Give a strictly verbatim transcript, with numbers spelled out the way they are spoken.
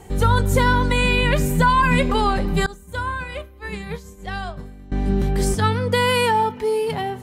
Don't tell me you're sorry, boy. Feel sorry for yourself.